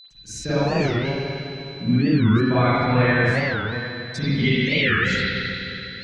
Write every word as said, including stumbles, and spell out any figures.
So, we require players to get theirs.